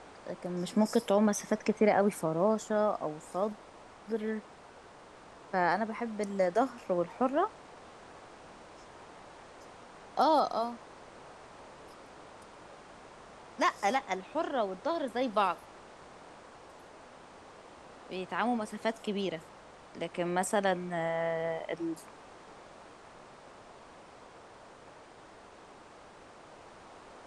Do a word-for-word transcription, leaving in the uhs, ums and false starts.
لكن مش ممكن تعوم مسافات كتيرة قوي، فراشة او صدر. فانا بحب الظهر والحرة. اه اه. لا لا، الحرة والظهر زي بعض، بيتعاموا مسافات كبيرة. لكن مثلا آه، ال...